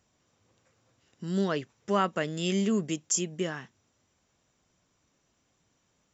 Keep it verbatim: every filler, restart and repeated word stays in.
мой папа не любит тебя